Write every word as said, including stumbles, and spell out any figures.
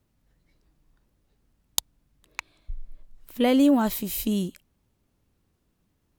Fleling wa fifi.